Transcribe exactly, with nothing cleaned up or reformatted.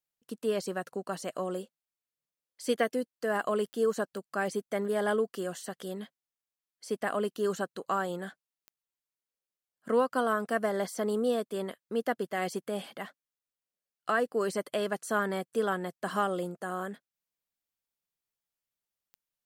Kaikki tiesivät, kuka se oli. Sitä tyttöä oli kiusattu kai sitten vielä lukiossakin. Sitä oli kiusattu aina. Ruokalaan kävellessäni mietin, mitä pitäisi tehdä. Aikuiset eivät saaneet tilannetta hallintaan.